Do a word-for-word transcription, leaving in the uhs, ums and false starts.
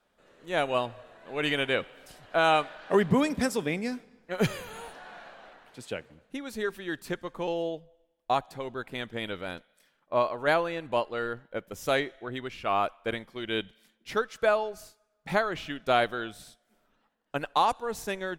Yeah, well, what are you going to do? Uh, are we booing Pennsylvania? Just checking. He was here for your typical October campaign event, uh, a rally in Butler at the site where he was shot that included church bells, parachute divers, an opera singer